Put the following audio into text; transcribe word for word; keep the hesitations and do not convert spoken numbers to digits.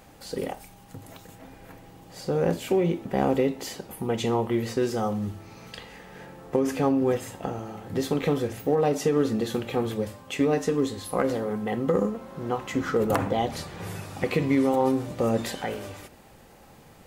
So yeah. So that's really about it for my general grievances. Um, both come with, uh, this one comes with four lightsabers and this one comes with two lightsabers as far as I remember. I'm not too sure about that. I could be wrong, but I